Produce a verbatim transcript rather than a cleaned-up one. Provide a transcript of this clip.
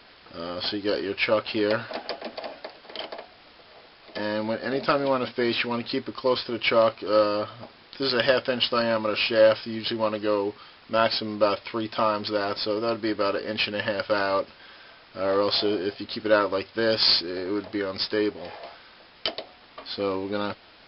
Uh, so you got your chuck here. And when, anytime you want to face, you want to keep it close to the chuck. Uh, this is a half inch diameter shaft. You usually want to go maximum about three times that, so that would be about an inch and a half out. Uh, or else if you keep it out like this, it would be unstable. So we're going to